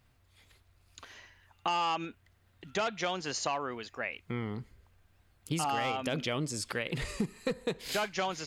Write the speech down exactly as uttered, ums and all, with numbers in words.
Um, Doug Jones' Saru was great. Mm. He's great. Um, Doug Jones is great. Doug Jones'